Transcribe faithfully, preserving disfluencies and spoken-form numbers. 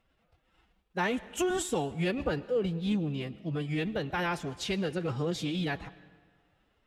来遵守原本二零一五年我们原本大家所签的这个核协议来谈。